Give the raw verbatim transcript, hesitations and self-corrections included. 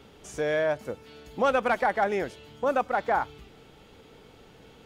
Certo. Manda pra cá, Carlinhos. Manda pra cá.